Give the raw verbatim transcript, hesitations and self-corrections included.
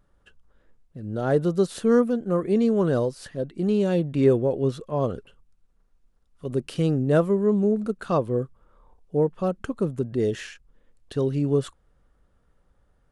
and neither the servant nor anyone else had any idea what was on it. For the king never removed the cover or partook of the dish till he was